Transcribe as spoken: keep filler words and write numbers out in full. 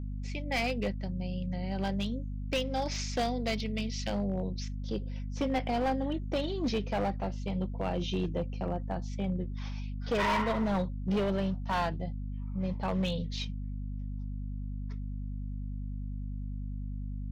se nega também, né? Ela nem tem noção da dimensão, que se ela não entende que ela está sendo coagida, que ela está sendo, querendo ou não, violentada mentalmente.